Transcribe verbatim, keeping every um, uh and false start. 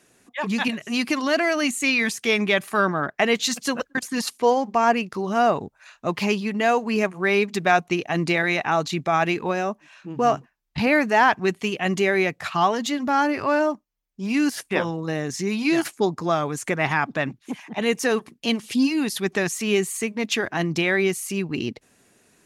Yes. You can you can literally see your skin get firmer, and it just delivers this full body glow. Okay, you know we have raved about the Undaria algae body oil. Mm-hmm. Well, pair that with the Undaria collagen body oil. Youthful, yeah. Liz. Your youthful yeah. glow is going to happen, and it's uh, infused with Osea's signature Undaria seaweed.